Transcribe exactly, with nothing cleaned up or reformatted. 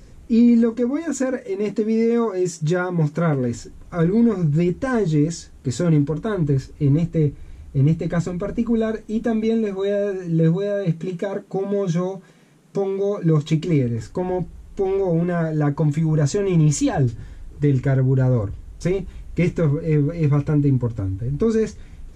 Y lo que voy a hacer en este video es ya mostrarles algunos detalles que son importantes en este, en este caso en particular, y también les voy a, les voy a explicar cómo yo pongo los chiclieres, cómo pongo una, la configuración inicial del carburador, ¿sí? Que esto es, es bastante importante. Entonces,